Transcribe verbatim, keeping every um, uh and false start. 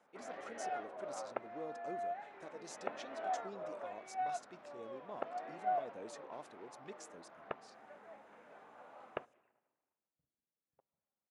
It is a principle of criticism the world over that the distinctions between the arts must be clearly marked, even by those who afterwards mix those arts.